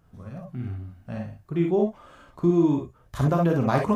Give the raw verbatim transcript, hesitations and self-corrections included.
거예요. 음. 네. 그리고 그 담당자들 마이크로